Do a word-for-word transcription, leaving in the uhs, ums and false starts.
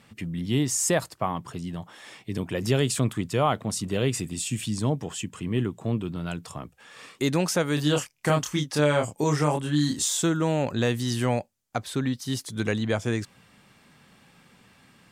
publié, certes par un président. Et donc, la direction de Twitter a considéré que c'était suffisant pour supprimer le compte de Donald Trump. Et donc, ça veut dire qu'un Twitter, aujourd'hui, selon la vision absolutiste de la liberté d'expression,